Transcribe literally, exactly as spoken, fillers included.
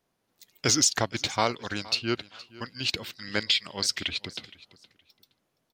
Es ist kapitalorientiert und nicht auf den Menschen ausgerichtet.